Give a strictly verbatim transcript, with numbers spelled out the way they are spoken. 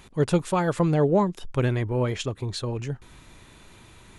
or took fire from their warmth," put in a boyish-looking soldier.